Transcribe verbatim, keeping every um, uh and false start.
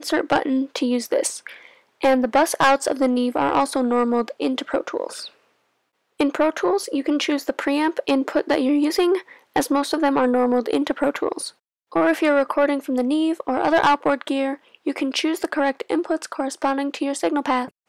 Start button to use this. And the bus outs of the Neve are also normaled into Pro Tools. In Pro Tools, you can choose the preamp input that you're using, as most of them are normaled into Pro Tools. Or if you're recording from the Neve or other outboard gear, you can choose the correct inputs corresponding to your signal path.